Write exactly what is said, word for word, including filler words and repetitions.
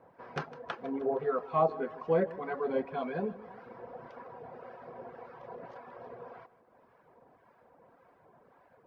and you will hear a positive click whenever they come in.